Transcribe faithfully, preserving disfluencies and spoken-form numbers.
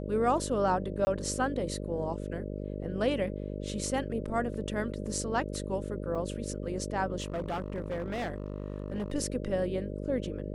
We were also allowed to go to Sunday school oftener, and later, she sent me part of the term to the select school for girls recently established by Doctor Vermeer, an Episcopalian clergyman.